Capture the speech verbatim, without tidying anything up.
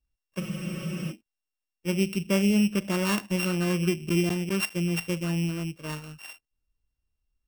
La Viquipèdia en català és el nou grup de llengües de més de deu mil entrades.